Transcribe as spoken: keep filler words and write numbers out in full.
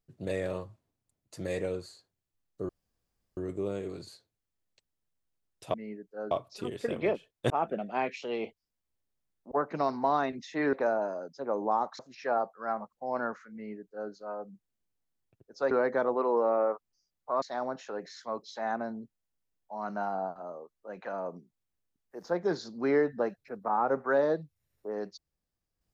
mayo, tomatoes, arugula. It was top, I mean, it does. top tier pretty sandwich. Good. Popping. I'm actually working on mine too. Like a, it's like a lox shop around the corner from me that does. Um, it's like I got a little uh sandwich, like smoked salmon on uh like um, it's like this weird like ciabatta bread. It's